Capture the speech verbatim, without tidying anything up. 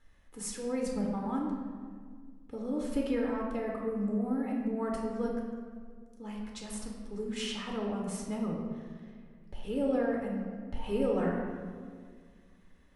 The stories went on. The little figure out there grew more and more to look like just a blue shadow on the snow, paler and paler.